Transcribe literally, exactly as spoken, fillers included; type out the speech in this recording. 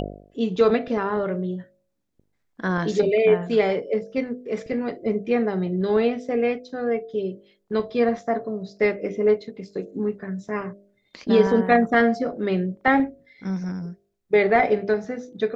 y yo me quedaba dormida. Ah, Y yo sí, le claro. decía, es que, es que no, entiéndame, no es el hecho de que no quiera estar con usted, es el hecho de que estoy muy cansada. Y es un Claro. cansancio mental, Ujú. ¿verdad? Entonces, yo